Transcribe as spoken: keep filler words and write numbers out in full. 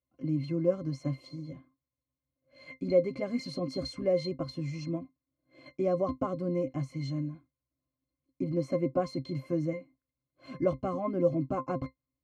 les violeurs de sa fille. Il a déclaré se sentir soulagé par ce jugement et avoir pardonné à ces jeunes. Il ne savait pas ce qu'ils faisaient. Leurs parents ne leur ont pas appris